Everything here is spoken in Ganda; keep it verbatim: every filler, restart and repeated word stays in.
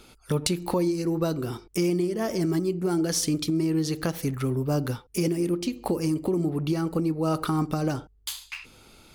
Lutikko y'e Lubaga. Eno era emanyiddwa nga Saint Mary's Cathedral Lubaga. Eno ye lutikko enkulu mu budyankoni bwa Kampala.